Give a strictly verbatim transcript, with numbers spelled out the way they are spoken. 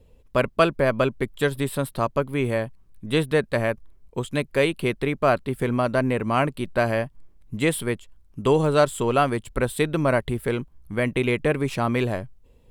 Purple pebble pictures ਦੀ ਸੰਸਥਾਪਕ ਵੀ ਹੈ, ਜਿਸ ਦੇ ਤਹਿਤ ਉਸਨੇ ਕਈ ਖੇਤਰੀ ਭਾਰਤੀ ਫਿਲਮਾਂ ਦਾ ਨਿਰਮਾਣ ਕੀਤਾ ਹੈ, ਜਿਸ ਵਿੱਚ ਦੋ ਹਜ਼ਾਰ ਸੋਲਾਂ ਵਿੱਚ ਪ੍ਰਸਿੱਧ ਮਰਾਠੀ ਫਿਲਮ ਵੈਂਟੀਲੇਟਰ ਵੀ ਸ਼ਾਮਿਲ ਹੈ।